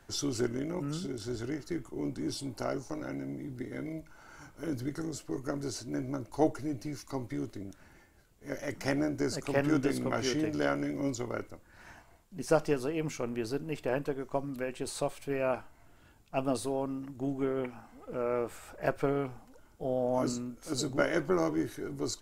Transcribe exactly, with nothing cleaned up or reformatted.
SUSE Linux, mhm. das ist richtig, und ist ein Teil von einem I B M-Entwicklungsprogramm, das nennt man Cognitive Computing. Erkennendes Erkennen Computing, Machine Learning und so weiter. Ich sagte ja soeben schon, wir sind nicht dahinter gekommen, welche Software Amazon, Google, äh, Apple und... Also, also bei Apple habe ich was